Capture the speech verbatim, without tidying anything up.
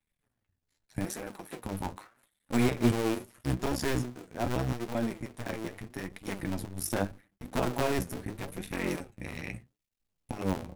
Se, se me complica un poco. Oye, y entonces, hablando igual de G T A, ya que, te, ya que nos gusta, ¿cuál, cuál es tu G T A preferido? Eh, uno,